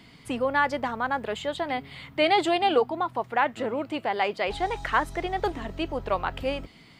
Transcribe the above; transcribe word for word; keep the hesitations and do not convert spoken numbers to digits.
સિંહોના જે ધામાના દ્રશ્યો છે ને તેને જોઈને લોકોમાં ફફડાટ જરૂરથી ફેલાઈ જાય છે અને ખાસ કરીને તો ધરતીપુત્રોમાં.